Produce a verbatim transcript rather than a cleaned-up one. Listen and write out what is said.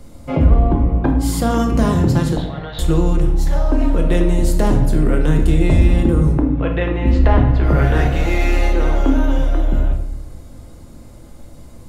Sometimes I just wanna slow down, but then it's time to run again, oh. But then it's time to run again.